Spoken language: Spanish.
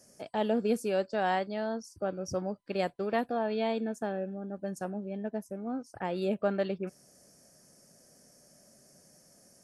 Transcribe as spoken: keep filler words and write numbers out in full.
A los dieciocho años, cuando somos criaturas todavía y no sabemos, no pensamos bien lo que hacemos, ahí es cuando elegimos.